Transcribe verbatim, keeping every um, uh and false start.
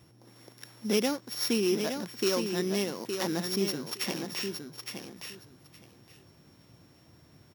They don't see they that don't the fields are new and the seasons change.